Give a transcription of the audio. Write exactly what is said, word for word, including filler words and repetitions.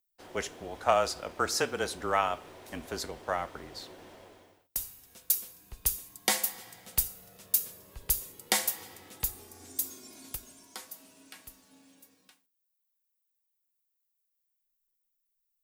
which will cause a precipitous drop in physical properties.